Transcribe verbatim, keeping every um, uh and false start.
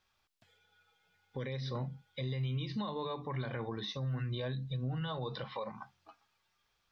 Por eso, el leninismo aboga por la revolución mundial en una u otra forma.